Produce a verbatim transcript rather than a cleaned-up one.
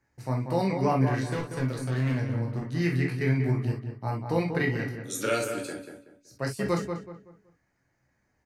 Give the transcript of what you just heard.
Антон, главный режиссер Центра современной драматургии в Екатеринбурге. Антон, привет. Здравствуйте. Спасибо.